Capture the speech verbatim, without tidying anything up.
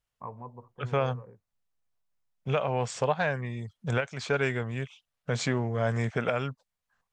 او مطبخ تاني، ولا ايه فاهم. رايك؟ لا هو الصراحة يعني الأكل الشرقي جميل، ماشي، ويعني في القلب.